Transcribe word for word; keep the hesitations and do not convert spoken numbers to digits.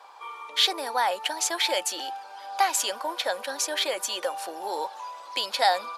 室内外装修设计、大型工程装修设计等服务，秉承